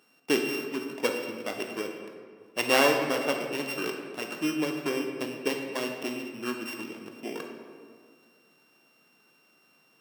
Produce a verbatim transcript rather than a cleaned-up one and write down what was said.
This was the question I had read, and now when I had to answer it, I cleared my throat and bent my gaze nervously on the floor.